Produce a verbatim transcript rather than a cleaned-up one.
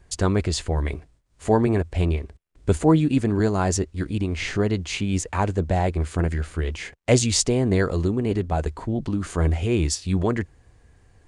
stomach is forming, forming an opinion. Before you even realize it, you're eating shredded cheese out of the bag in front of your fridge. As you stand there illuminated by the cool blue friend haze, you wonder,